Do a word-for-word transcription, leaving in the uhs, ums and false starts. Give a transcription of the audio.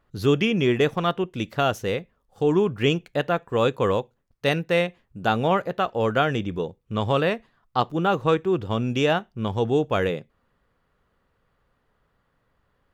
যদি নিৰ্দেশনাটোত লিখা আছে সৰু ড্ৰিংক এটা ক্ৰয় কৰক, তেন্তে ডাঙৰ এটা অৰ্ডাৰ নিদিব, নহ'লে আপোনাক হয়তো ধন দিয়া নহ'বও পাৰে।